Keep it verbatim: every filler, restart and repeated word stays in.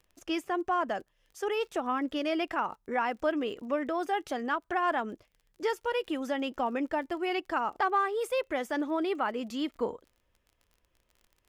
के संपादक सुरेश चौहान के ने लिखा, रायपुर में बुलडोजर चलना प्रारंभ, जिस पर एक यूजर ने कमेंट करते हुए लिखा, तबाही से प्रसन्न होने वाले जीव को